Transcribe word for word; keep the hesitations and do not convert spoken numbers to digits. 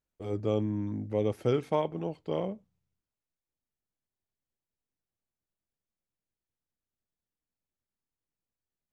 Äh, dann war da Fellfarbe noch da.